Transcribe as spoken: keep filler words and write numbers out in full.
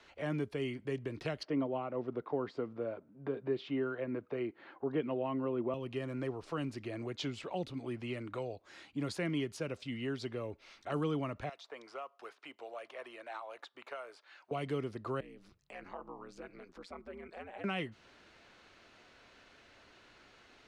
and that they, they'd been texting a lot over the course of the, the this year, and that they were getting along really well again, and they were friends again, which is ultimately the end goal. You know, Sammy had said a few years ago, I really want to patch things up with people like Eddie and Alex, because why go to the grave and harbor resentment for something? And, and, and I